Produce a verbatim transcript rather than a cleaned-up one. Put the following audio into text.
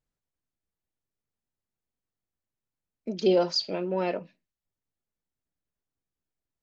Dios, me muero.